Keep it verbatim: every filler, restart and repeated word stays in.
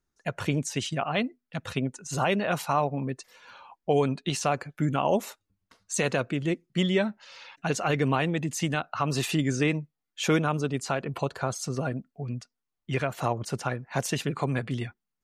Er bringt sich hier ein, er bringt seine Erfahrungen mit. Und ich sage, Bühne auf, Serdar Bilir. Als Allgemeinmediziner haben Sie viel gesehen. Schön haben Sie die Zeit, im Podcast zu sein und Ihre Erfahrungen zu teilen. Herzlich willkommen, Herr Bilir.